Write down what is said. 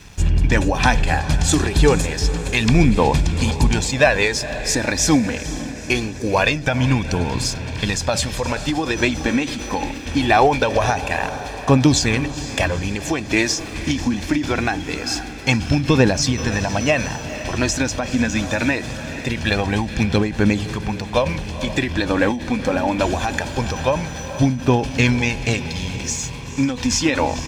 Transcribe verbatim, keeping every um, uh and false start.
De Oaxaca, sus regiones, el mundo y curiosidades se resumen en cuarenta minutos. El espacio informativo de V I P México y La Onda Oaxaca. Conducen Caroline Fuentes y Wilfrido Hernández. En punto de las siete de la mañana por nuestras páginas de internet doble u doble u doble u punto v i p mexico punto com y doble u doble u doble u punto la onda oaxaca punto com punto m x. Noticiero